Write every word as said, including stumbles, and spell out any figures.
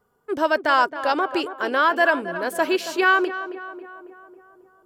भवता कमपि अनादरं न सहिष्यामि।